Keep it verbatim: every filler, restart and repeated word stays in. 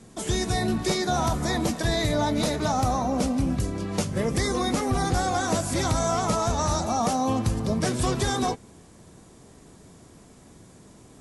Identidad entre la niebla, perdido en una galaxia donde el sol ya no